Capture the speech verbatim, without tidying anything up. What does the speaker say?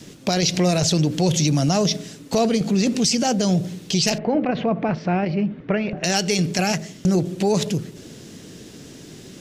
para a exploração do Porto de Manaus, cobra inclusive para o cidadão, que já compra a sua passagem para adentrar no porto.